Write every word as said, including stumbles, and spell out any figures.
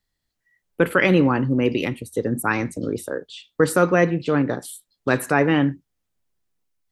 but for anyone who may be interested in science and research. We're so glad you've joined us. Let's dive in.